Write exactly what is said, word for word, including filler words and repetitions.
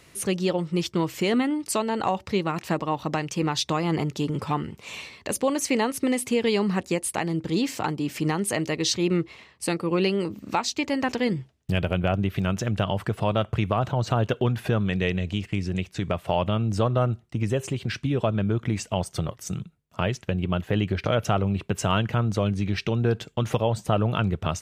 Regierung nicht nur Firmen, sondern auch Privatverbraucher beim Thema Steuern entgegenkommen. Das Bundesfinanzministerium hat jetzt einen Brief an die Finanzämter geschrieben. Sönke Röhling, was steht denn da drin? Ja, darin werden die Finanzämter aufgefordert, Privathaushalte und Firmen in der Energiekrise nicht zu überfordern, sondern die gesetzlichen Spielräume möglichst auszunutzen. Heißt, wenn jemand fällige Steuerzahlungen nicht bezahlen kann, sollen sie gestundet und Vorauszahlungen angepasst